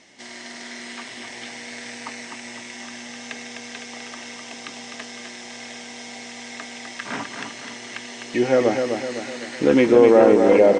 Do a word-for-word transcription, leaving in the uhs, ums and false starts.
You have a, let me go right way up.